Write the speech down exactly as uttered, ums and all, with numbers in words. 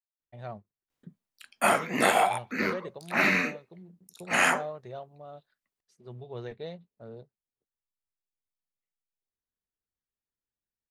Anh không? Nhưng mà, ờ, lúc đấy thì cũng, ơ, cũng cũng làm sao đâu, thì ông, ơ, dùng Google Dịch ấy, ừ.